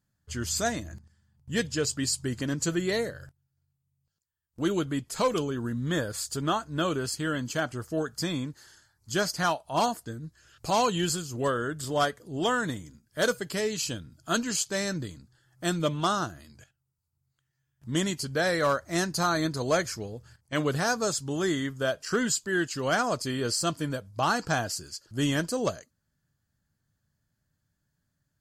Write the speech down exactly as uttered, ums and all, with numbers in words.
you're saying. You'd just be speaking into the air. We would be totally remiss to not notice here in chapter fourteen just how often Paul uses words like learning, edification, understanding, and the mind. Many today are anti-intellectual and would have us believe that true spirituality is something that bypasses the intellect.